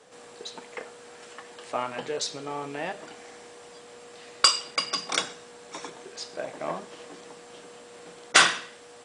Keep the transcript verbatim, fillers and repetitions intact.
Just make a fine adjustment on that. Put this back on.